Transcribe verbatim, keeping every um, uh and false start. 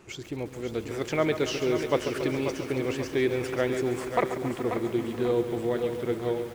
Wszystkim opowiadać. Zaczynamy też spacer w tym miejscu, ponieważ jest to jeden z krańców Parku Kulturowego do Wideo, powołanie którego